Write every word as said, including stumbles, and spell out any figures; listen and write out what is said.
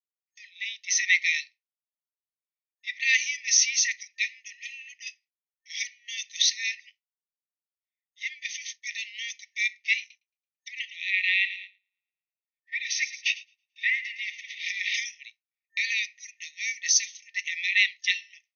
ɗo leydi Sénégal. Ibrahima Cissé ko ganndo lolluɗo honnoo ko Saalum. Yimɓe fof ɓadannoo ko Pape Gueye kono o araani. Mbiɗa sikki leydi ndi fof haa hawri alaa ɓurɗo waawde safrude e Mariame Diallo.